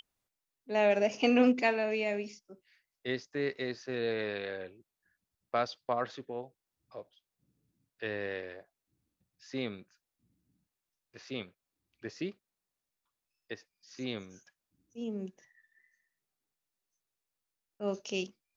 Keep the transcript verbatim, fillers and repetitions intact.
La verdad es que nunca lo había visto. Este es el past participle of eh, seemed. The seemed. The see es seemed. Seemed. Ok.